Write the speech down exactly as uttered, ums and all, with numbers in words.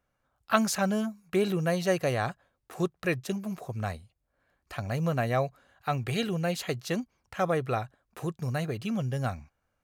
आं सानो बे लुनाय जायगाया भुट-प्रेतजों बुंफबनाय। थांनाय मोनायाव आं बे लुनाय साइटजों थाबायब्ला भुत नुनाय बायदि मोनदों आं।